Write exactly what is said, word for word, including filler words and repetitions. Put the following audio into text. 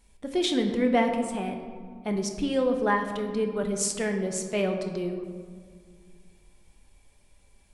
The fisherman threw back his head, and his peal of laughter did what his sternness failed to do.